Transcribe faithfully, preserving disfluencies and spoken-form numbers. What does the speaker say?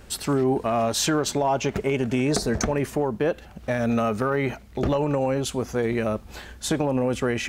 through uh, Cirrus Logic A to Ds. They're twenty-four bit and uh, very low noise with a uh, signal to noise ratio